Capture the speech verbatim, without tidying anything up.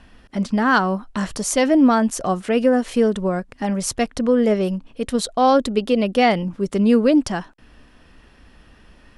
And now, after seven months of regular field work and respectable living, it was all to begin again with the new winter.